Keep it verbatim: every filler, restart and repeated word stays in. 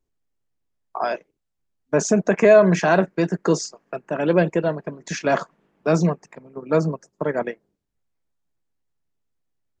ع- بس انت كده مش عارف بقية القصة، فانت غالبا كده ما كملتش الاخر. لازم تكمله، لازم تتفرج عليه.